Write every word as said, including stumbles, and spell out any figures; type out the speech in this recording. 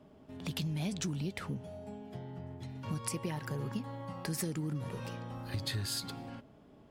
लेकिन मैं जूलियट हूँ। मुझसे प्यार करोगे तो जरूर मरोगे। I just